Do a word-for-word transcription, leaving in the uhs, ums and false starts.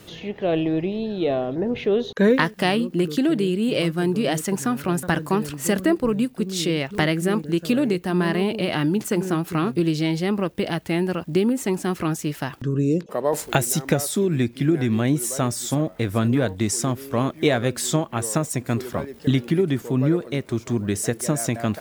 sucre, le riz, euh, même chose. À Caille, le kilo de riz est vendu à cinq cents francs. Par contre, certains produits coûtent cher. Par exemple, le kilo de tamarin est à mille cinq cents francs et le gingembre peut atteindre deux mille cinq cents francs C F A. À Sikasso, le kilo de maïs sans son est vendu à deux cents francs et avec son à cent cinquante francs. Le kilo de fonio est autour de sept cent cinquante francs.